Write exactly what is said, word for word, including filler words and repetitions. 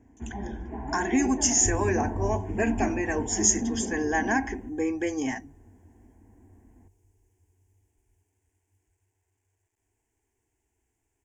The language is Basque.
Argi gutxi zegoelako, bertan bera utzi zituzten lanak behin-behinean.